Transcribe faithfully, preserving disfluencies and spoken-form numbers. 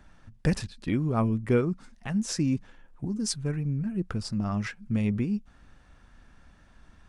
Better to do, I will go and see who this very merry personage may be.